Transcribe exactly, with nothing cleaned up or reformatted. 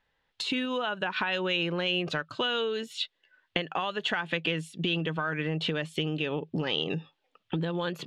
Two of the highway lanes are closed, and all the traffic is being diverted into a single lane. The once